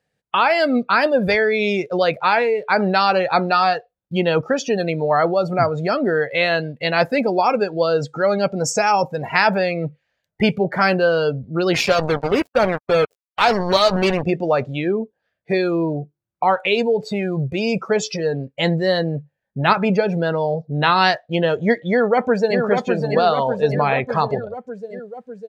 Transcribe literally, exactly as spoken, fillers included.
I am, I'm a very, like, I, I'm not, a, I'm not, you know, Christian anymore. I was when I was younger. And, and I think a lot of it was growing up in the South and having people kind of really shove their beliefs down your throat. I love meeting people like you who are able to be Christian and then not be judgmental, not, you know, you're, you're representing you're Christians representing, well, representing, is my compliment. You're representing, you're representing.